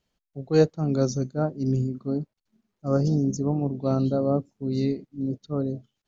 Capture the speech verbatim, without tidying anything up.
ubwo yatangazaga imihigo abahinzi bo mu Rwanda bakuye mu Itorero